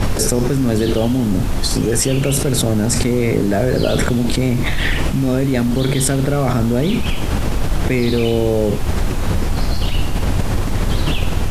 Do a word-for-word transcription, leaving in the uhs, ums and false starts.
Esto pues no es de todo mundo, esto es de ciertas personas que la verdad como que no deberían por qué estar trabajando ahí, pero